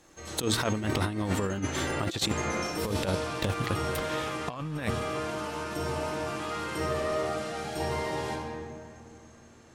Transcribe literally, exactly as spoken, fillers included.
does have a mental hangover, and Manchester United avoid that definitely. On next.